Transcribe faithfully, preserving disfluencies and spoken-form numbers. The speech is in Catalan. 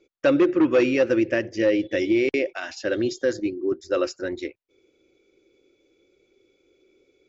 També proveïa d'habitatge i taller a ceramistes vinguts de l'estranger.